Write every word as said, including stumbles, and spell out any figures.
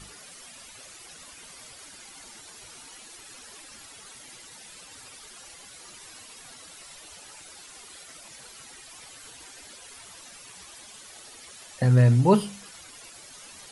تمام، بص